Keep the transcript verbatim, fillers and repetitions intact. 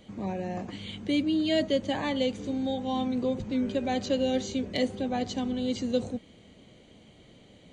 آره ببین یادت الکس اون موقع میگفتیم که بچه داشتیم اسم بچه‌مون یه چیز خوب